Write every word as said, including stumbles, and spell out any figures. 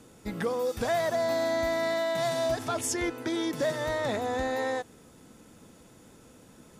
godere, farsi bidere.